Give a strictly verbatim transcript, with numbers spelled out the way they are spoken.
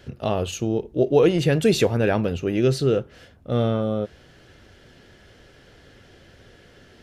呃书，我我以前最喜欢的两本书，一个是呃。